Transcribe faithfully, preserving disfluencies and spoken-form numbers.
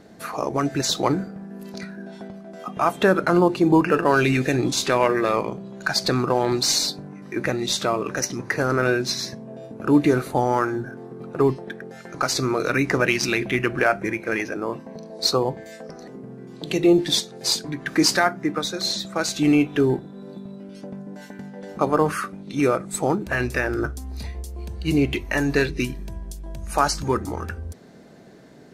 uh, OnePlus One. After unlocking bootloader only, you can install uh, custom ROMs, you can install custom kernels, root your phone, root custom recoveries like T W R P recoveries and all. So get into to start the process. First you need to power off your phone and then you need to enter the fast boot mode.